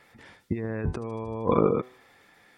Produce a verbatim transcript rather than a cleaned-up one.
Je to